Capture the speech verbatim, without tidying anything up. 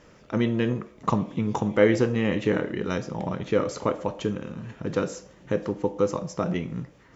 I mean then com~ in comparison then actually I realised oh actually I was quite fortunate ah I just had to focus on studying